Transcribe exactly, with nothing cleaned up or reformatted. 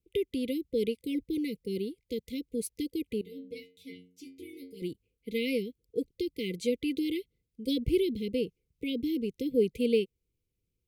ଟିର ପରିକଳ୍ପନା କରି ତଥା ପୁସ୍ତକଟିର ବ୍ୟାଖ୍ୟା ଚିତ୍ରଣ କରି ରାୟ ଉକ୍ତ କାର୍ଯ୍ୟଟି ଦ୍ୱାରା ଗଭୀର ଭାବେ ପ୍ରଭାବିତ ହୋଇଥିଲେ।